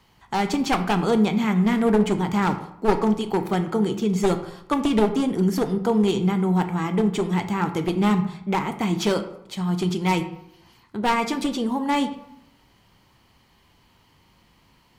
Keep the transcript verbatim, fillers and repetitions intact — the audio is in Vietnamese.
À, trân trọng cảm ơn nhãn hàng Nano Đông trùng hạ thảo của Công ty Cổ phần Công nghệ Thiên Dược, công ty đầu tiên ứng dụng công nghệ nano hoạt hóa đông trùng hạ thảo tại Việt Nam đã tài trợ cho chương trình này. Và trong chương trình hôm nay,